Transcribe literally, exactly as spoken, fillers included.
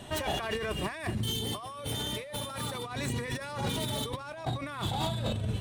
कार्यरत हैं। और एक बार चौवालीस भेजा, दोबारा पुनः